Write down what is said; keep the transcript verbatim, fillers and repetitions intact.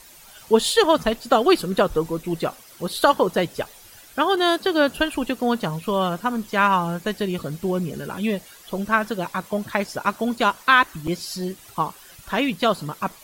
我事后才知道为什么叫德国猪脚，我稍后再讲。然后呢，这个村树就跟我讲说，他们家啊在这里很多年了啦，因为从他这个阿公开始，阿公叫阿别斯啊，台语叫什么阿